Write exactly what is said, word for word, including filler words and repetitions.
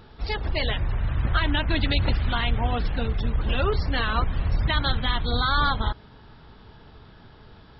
Just Philip, I'm not going to make this flying horse go too close now. Some of that lava